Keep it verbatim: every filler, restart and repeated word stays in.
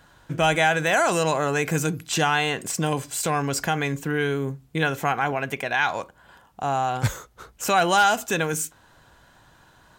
bug out of there a little early because a giant snowstorm was coming through, you know, the front. I wanted to get out. Uh, so I left, and it was